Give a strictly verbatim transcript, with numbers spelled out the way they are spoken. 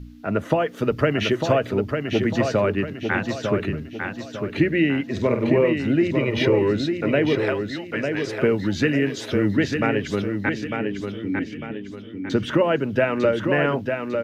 And the fight for the Premiership the title the premiership will be decided at Twickenham. Q B E is one of the world's leading insurers, and they will help and they will build resilience through risk management. Subscribe and download now.